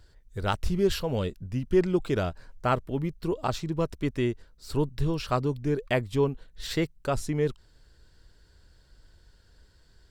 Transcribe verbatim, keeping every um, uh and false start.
রাথীবের সময় দ্বীপের লোকেরা তাঁর পবিত্র আশীর্বাদ পেতে শ্রদ্ধেয় সাধকদের এক জন শেখ কাসিমের